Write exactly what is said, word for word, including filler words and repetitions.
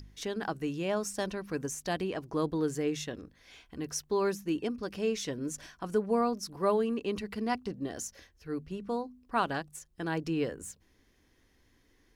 of the Yale Center for the Study of Globalization and explores the implications of the world's growing interconnectedness through people, products, and ideas.